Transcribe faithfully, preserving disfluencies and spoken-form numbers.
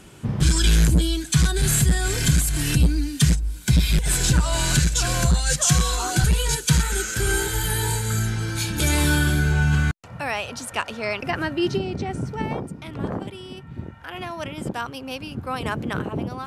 Alright, I just got here and I got my V J H S sweats and my hoodie. I don't know what it is about me. Maybe growing up and not having a lot